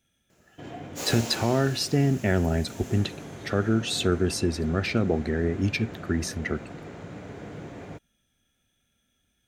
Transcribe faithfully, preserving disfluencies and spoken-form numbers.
Tatarstan Airlines opened charter services in Russia, Bulgaria, Egypt, Greece and Turkey.